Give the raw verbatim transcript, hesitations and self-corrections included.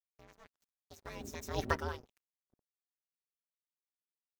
Спается на своих поклонников.